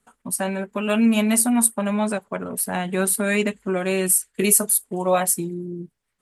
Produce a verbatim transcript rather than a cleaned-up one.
O sea, en el color ni en eso nos ponemos de acuerdo. O sea, yo soy de colores gris oscuro, así